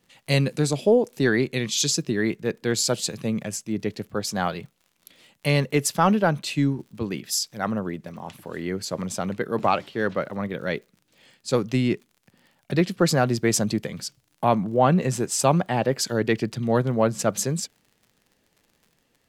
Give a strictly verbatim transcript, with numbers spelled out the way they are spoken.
And there's a whole theory, and it's just a theory, that there's such a thing as the addictive personality. And it's founded on two beliefs, and I'm going to read them off for you. So I'm going to sound a bit robotic here, but I want to get it right. So the addictive personality is based on two things. Um, one is that some addicts are addicted to more than one substance.